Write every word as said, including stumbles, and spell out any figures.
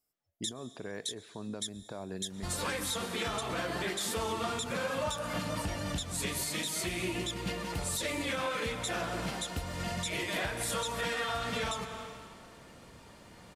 Inoltre è fondamentale nel messaggio. Sì, sì, sì, signorita,